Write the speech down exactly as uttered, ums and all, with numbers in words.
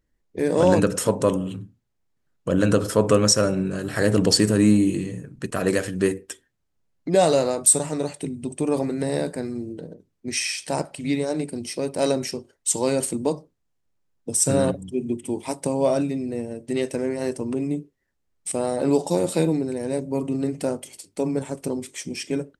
إيه، ولا اه. انت بتفضل ولا انت بتفضل مثلا الحاجات البسيطة دي بتعالجها في البيت؟ لا لا لا، بصراحة أنا رحت للدكتور رغم إن هي كان مش تعب كبير، يعني كان شوية ألم شو صغير في البطن. بس أنا رحت مم. للدكتور، حتى هو قال لي إن الدنيا تمام، يعني طمني. فالوقاية خير من العلاج برضو، إن أنت تروح تطمن حتى لو مفيش مشكلة.